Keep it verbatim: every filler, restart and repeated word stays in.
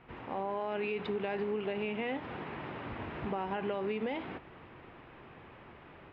और ये झूला झूल रहे हैं बाहर लॉबी में।